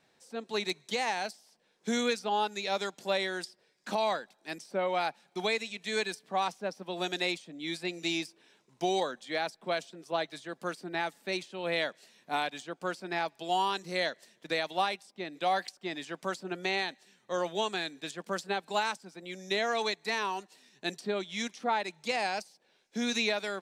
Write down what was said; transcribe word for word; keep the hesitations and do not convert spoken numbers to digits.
simply to guess who is on the other player's card. And so uh, the way that you do it is process of elimination using these boards. You ask questions like, does your person have facial hair? Uh, does your person have blonde hair? Do they have light skin, dark skin? Is your person a man or a woman? Does your person have glasses? And you narrow it down until you try to guess who the other